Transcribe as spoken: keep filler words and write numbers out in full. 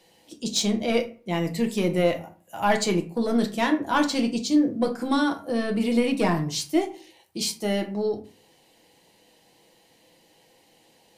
için e, yani Türkiye'de arçelik kullanırken arçelik için bakıma e, birileri gelmişti. İşte bu